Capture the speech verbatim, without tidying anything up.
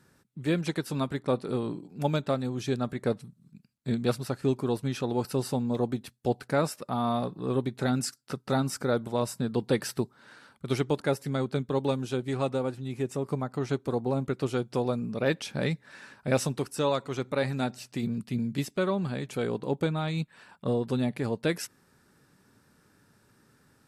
Viem, že keď som napríklad, momentálne už je napríklad, ja som sa chvíľku rozmýšľal, lebo chcel som robiť podcast a robiť trans, transcribe vlastne do textu. Pretože podcasty majú ten problém, že vyhľadávať v nich je celkom akože problém, pretože je to len reč, hej. A ja som to chcel akože prehnať tým, tým Whisperom, hej, čo je od OpenAI, do nejakého textu.